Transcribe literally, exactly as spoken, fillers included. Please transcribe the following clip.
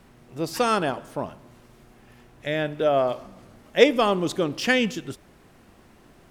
the sign out front. And uh, Avon was going to change it to